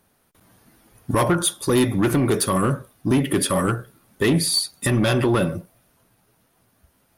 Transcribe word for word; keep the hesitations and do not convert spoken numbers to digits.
Roberts played rhythm guitar, lead guitar, bass and mandolin.